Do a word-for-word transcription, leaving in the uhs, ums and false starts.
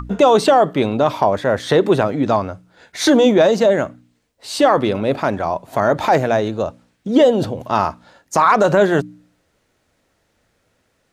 掉馅饼的好事谁不想遇到呢？市民袁先生馅饼没盼着，反而盼下来一个烟囱啊，砸的他是